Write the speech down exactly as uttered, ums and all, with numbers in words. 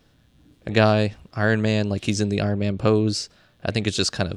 a guy, Iron Man, like he's in the Iron Man pose. I think it's just kind of